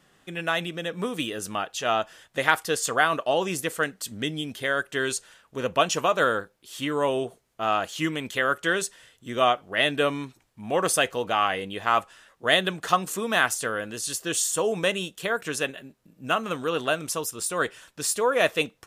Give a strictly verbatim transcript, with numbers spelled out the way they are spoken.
in a ninety minute movie as much. Uh, they have to surround all these different minion characters with a bunch of other hero uh, human characters. You got random motorcycle guy, and you have random kung fu master, and there's just there's so many characters, and none of them really lend themselves to the story. The story, I think,